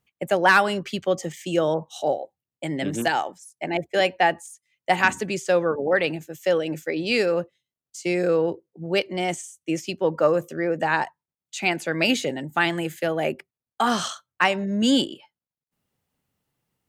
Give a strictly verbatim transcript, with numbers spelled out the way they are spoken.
It's allowing people to feel whole in themselves. Mm-hmm. And I feel like that's, that has to be so rewarding and fulfilling for you to witness these people go through that transformation and finally feel like, oh, I'm me.